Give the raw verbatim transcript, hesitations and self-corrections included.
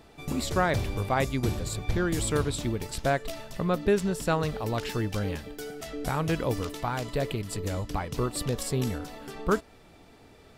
We strive to provide you with the superior service you would expect from a business selling a luxury brand. Founded over five decades ago by Bert Smith Senior, Bert